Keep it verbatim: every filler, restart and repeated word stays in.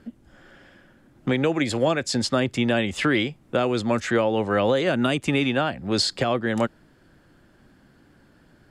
I mean, nobody's won it since nineteen ninety-three. That was Montreal over L A. Yeah, nineteen eighty-nine was Calgary and Montreal.